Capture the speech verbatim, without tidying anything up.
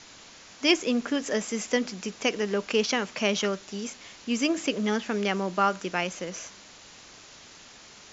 This includes a system to detect the location of casualties using signals from their mobile devices.